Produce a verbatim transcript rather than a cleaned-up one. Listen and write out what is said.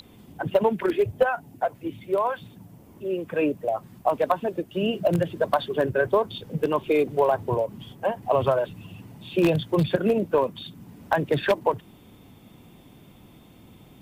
Em sembla un projecte ambiciós i increïble. El que passa que aquí hem de ser capaços entre tots de no fer volar coloms. Eh? Aleshores, si ens concernim tots en què això pot